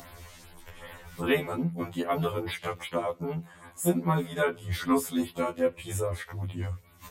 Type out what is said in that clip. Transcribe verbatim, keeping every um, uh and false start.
Bremen und die anderen Stadtstaaten sind mal wieder die Schlusslichter der PISA-Studie.